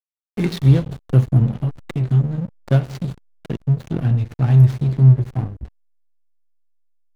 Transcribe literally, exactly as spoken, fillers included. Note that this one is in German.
Es wird davon ausgegangen, dass sich auf der Insel eine kleine Siedlung befand.